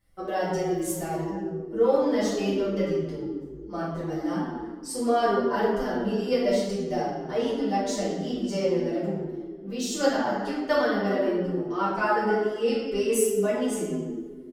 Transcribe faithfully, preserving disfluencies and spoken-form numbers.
ರಾಜ್ಯದ ವಿಸ್ತಾರವು ರೋಮ್‌ನಷ್ಟೇ ದೊಡ್ಡದಿತ್ತು. ಮಾತ್ರವಲ್ಲ, ಸುಮಾರು ಅರ್ಧ ಮಿಲಿಯದಷ್ಟಿದ್ದ ಐದು ಲಕ್ಷ ಈ ವಿಜಯನಗರವು ವಿಶ್ವದ ಅತ್ಯುತ್ತಮ ನಗರವೆಂದು ಆ ಕಾಲದಲ್ಲಿಯೇ ಪೇಸ್ ಬಣ್ಣಿಸಿತು.